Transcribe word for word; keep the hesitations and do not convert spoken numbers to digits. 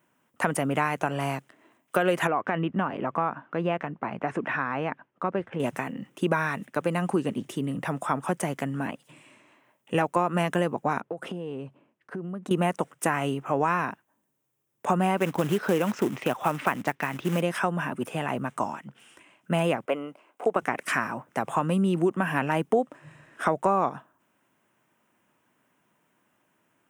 ทำใจไม่ได้ตอนแรกก็เลยทะเลาะกันนิดหน่อยแล้วก็ก็แยกกันไปแต่สุดท้ายอ่ะก็ไปเคลียร์กันที่บ้านก็ไปนั่งคุยกันอีกทีนึงทำความเข้าใจกันใหม่แล้วก็แม่ก็เลยบอกว่าโอเคคือเมื่อกี้แม่ตกใจเพราะว่าพ่อแม่เป็นคนที่เคยต้องสูญเสียความฝันจากการที่ไม่ได้เข้ามหาวิทยาลัยมาก่อนแม่อยากเป็นผู้ประกาศข่าวแต่พอไม่มีวุฒิมหาลัยปุ๊บเขาก็